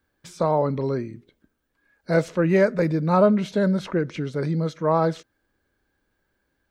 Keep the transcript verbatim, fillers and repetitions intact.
saw and believed. As for yet they did not understand the Scriptures, that he must rise